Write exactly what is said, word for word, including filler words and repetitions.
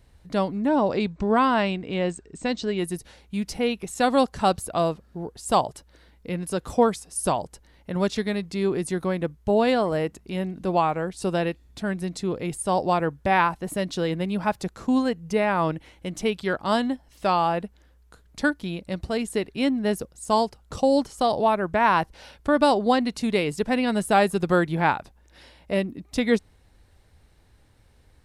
don't know, a brine is essentially is, is you take several cups of r- salt, and it's a coarse salt. And what you're going to do is you're going to boil it in the water so that it turns into a saltwater bath, essentially. And then you have to cool it down and take your unthawed turkey and place it in this salt, cold saltwater bath for about one to two days, depending on the size of the bird you have. And Tigger's